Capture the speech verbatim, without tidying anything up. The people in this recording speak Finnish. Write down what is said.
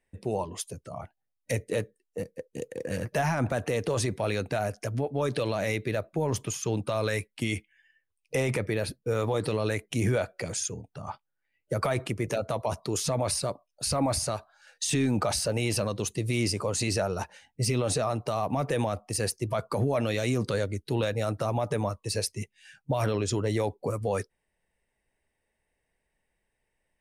puolustetaan. Et, et, et, et, tähän pätee tosi paljon tämä, että voitolla ei pidä puolustussuuntaa leikkiä, eikä pidä voitolla leikkiä hyökkäyssuuntaa. Ja kaikki pitää tapahtua samassa, samassa synkassa niin sanotusti viisikon sisällä, niin silloin se antaa matemaattisesti, vaikka huonoja iltojakin tulee, niin antaa matemaattisesti mahdollisuuden joukkueen voittaa.